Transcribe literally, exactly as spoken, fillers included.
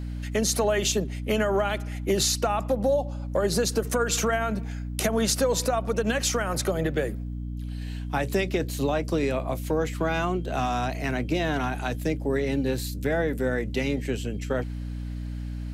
installation in Iraq is stoppable, or is this the first round? Can we still stop what the next round's going to be? I think it's likely a, a first round. Uh, and again, I, I think we're in this very, very dangerous and treacherous